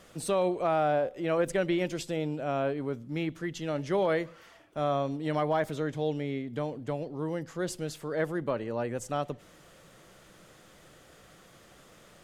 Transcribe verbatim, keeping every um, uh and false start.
And so, uh, you know, it's going to be interesting uh, with me preaching on joy. Um, you know, my wife has already told me, don't don't ruin Christmas for everybody. Like, that's not the